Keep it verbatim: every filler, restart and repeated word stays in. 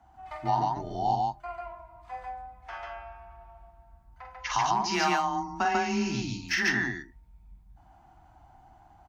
王勃。长江悲已滞，